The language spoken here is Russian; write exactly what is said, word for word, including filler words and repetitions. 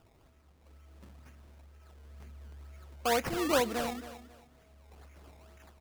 Очень доброе.